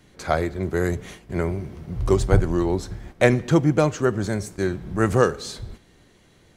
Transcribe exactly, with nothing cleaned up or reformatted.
tight and very, you know, goes by the rules. And Toby Belch represents the reverse.